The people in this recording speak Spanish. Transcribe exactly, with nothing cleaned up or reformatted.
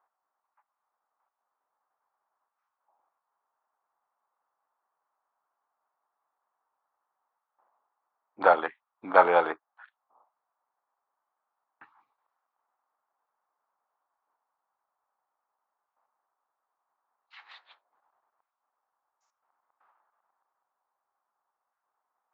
Dale, dale, dale.